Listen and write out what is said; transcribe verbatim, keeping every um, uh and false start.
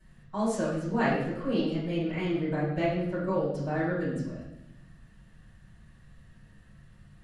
Also, his wife, the queen, had made him angry by begging for gold to buy ribbons with.